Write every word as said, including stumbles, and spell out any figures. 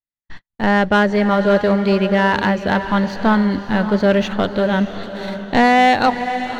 بعضی موضوعات عمده دیگه از افغانستان گزارش خواهد دادم.